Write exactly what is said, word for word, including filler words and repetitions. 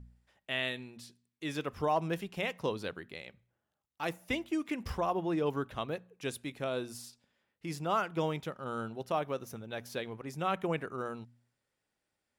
And is it a problem if he can't close every game? I think you can probably overcome it just because he's not going to earn, we'll talk about this in the next segment, but he's not going to earn